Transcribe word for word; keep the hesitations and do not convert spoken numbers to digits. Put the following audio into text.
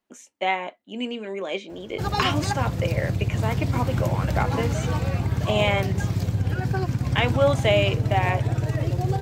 that you didn't even realize you needed. I'll stop there because I could probably go on about this. And I will say that